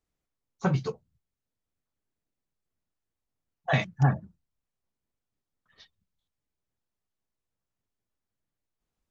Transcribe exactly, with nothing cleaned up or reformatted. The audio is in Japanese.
サビト。はい、はい。